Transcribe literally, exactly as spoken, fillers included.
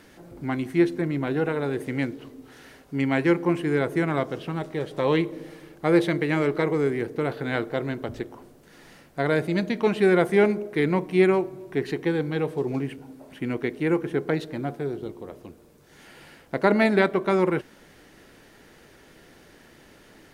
manifieste mi mayor agradecimiento, mi mayor consideración a la persona que hasta hoy ha desempeñado el cargo de directora general, Carmen Pacheco. Agradecimiento y consideración que no quiero que se quede en mero formulismo, sino que quiero que sepáis que nace desde el corazón. A Carmen le ha tocado